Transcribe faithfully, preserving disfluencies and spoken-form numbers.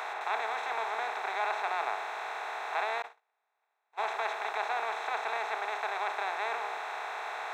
Amigo, este movimento, Brigada Sanana. Para mostrar explicação, Sua Excelência Ministro de Negócios Estrangeiros.